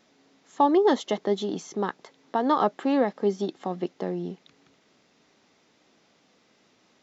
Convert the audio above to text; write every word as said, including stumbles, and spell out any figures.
forming A strategy is smart but not A prerequisite for victory